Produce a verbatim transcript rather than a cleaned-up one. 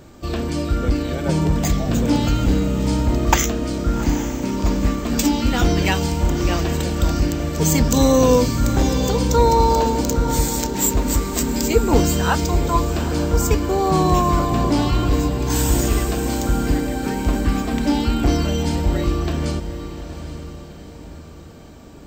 Là, regarde, regarde. C'est beau. Tonton. C'est beau ça, tonton. C'est beau.